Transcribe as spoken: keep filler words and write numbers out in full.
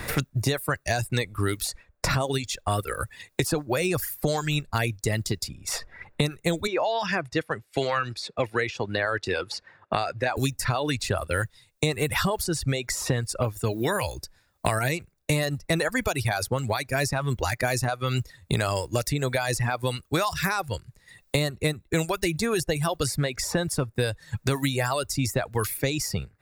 different ethnic groups tell each other. It's a way of forming identities. And, and we all have different forms of racial narratives uh, that we tell each other, and it helps us make sense of the world, all right? And and everybody has one. White guys have them, black guys have them, you know, Latino guys have them. We all have them. And and and what they do is they help us make sense of the the realities that we're facing.